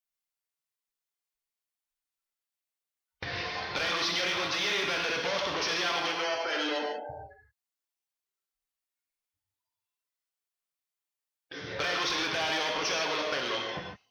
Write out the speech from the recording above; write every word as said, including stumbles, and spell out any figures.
Prego i signori consiglieri di prendere posto, procediamo con il nuovo appello. Prego segretario, proceda con l'appello.